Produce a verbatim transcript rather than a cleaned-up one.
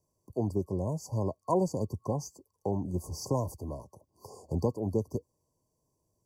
Ontwikkelaars halen alles uit de kast om je verslaafd te maken. En dat ontdekte